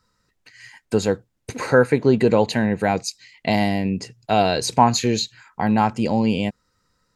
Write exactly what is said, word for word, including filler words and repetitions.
Those are perfectly good alternative routes, and uh, sponsors are not the only answer.